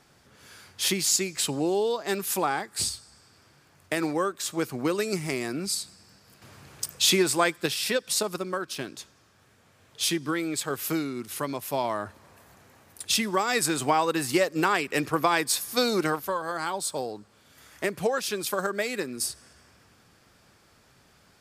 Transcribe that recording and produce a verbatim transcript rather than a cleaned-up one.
She seeks wool and flax and works with willing hands. She is like the ships of the merchant. She brings her food from afar. She rises while it is yet night and provides food for her household and portions for her maidens.